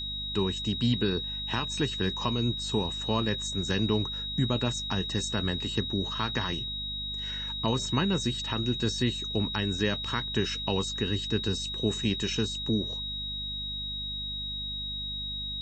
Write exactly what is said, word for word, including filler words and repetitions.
durch die Bibel. Herzlich willkommen zur vorletzten Sendung über das alttestamentliche Buch Haggai. Aus meiner Sicht handelt es sich um ein sehr praktisch ausgerichtetes prophetisches Buch.